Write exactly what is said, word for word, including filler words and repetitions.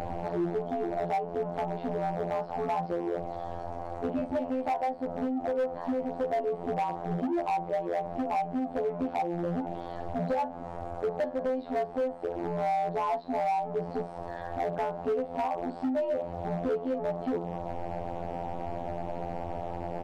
রাজ্যের জনসাধারণকে নাশ করা चाहिए। इसमें बेटा सुप्रीम कोर्ट ने रिपोर्ट इसकी बात की और नाइनटीन सेवेंटी फाइव में जब उत्तर प्रदेश वर्सेस राज नारायण डिस्ट्रिक्ट का केस था, उसमें के के मैथ्यू